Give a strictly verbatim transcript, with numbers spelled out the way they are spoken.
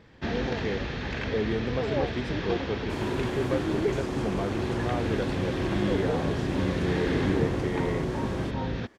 Porque el bien de más es más físico, porque tú tienes más cocinas como más, más de la simetría, así de, de que